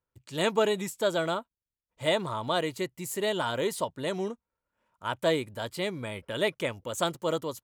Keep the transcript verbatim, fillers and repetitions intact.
इतलें बरें दिसता जाणा, हे म्हामारेचें तिसरें ल्हारय सोंपलें म्हूण. आतां एकदांचें मेळटलें कॅम्पसांत परत वचपाक.